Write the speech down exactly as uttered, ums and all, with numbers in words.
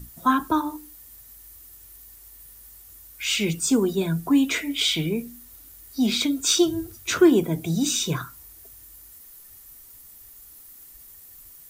花苞，是旧雁归春时一声清脆的笛响。